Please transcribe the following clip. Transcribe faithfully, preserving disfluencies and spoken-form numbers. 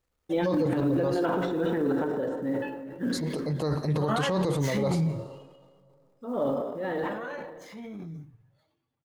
يا ابني شاطر في كان قدامي ان انا المدرسة. اخش بشري ودخلت اسنان. بس انت انت انت كنت شاطر في المدرسة. اه يعني لحد